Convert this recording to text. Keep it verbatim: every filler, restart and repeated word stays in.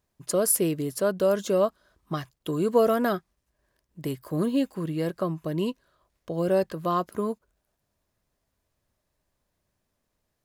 आमचो सेवेचो दर्जो मात्तूय बरो ना, देखून ही कुरियर कंपनी परत वापरूंक